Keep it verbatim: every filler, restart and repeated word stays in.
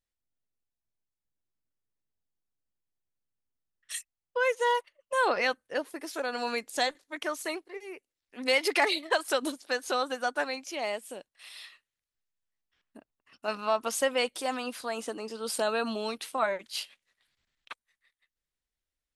Pois é. Não, eu, eu fico esperando o momento certo porque eu sempre vejo que a reação das pessoas é exatamente essa. Mas pra você ver que a minha influência dentro do samba é muito forte.